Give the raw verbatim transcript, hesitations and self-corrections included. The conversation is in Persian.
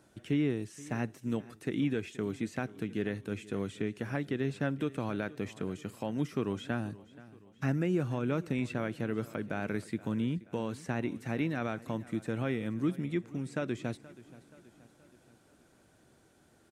که صد نقطه‌ای داشته باشی، صد تا گره داشته باشه که هر گرهش هم دو تا حالت داشته باشه، خاموش و روشن، همه ی حالات این شبکه رو بخوای بررسی کنی با سریع ترین ابر کامپیوترهای امروز میگه پانصد و شصت